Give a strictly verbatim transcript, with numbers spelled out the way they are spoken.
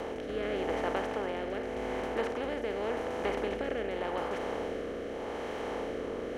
sequía y desabasto de agua, los clubes de golf despilfarran el agua